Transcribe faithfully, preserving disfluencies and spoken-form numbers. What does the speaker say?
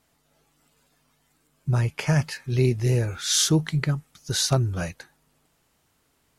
My cat lay there soaking up the sunlight.